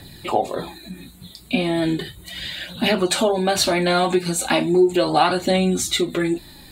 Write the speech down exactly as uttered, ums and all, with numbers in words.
over. And I have a total mess right now because I moved a lot of things to bring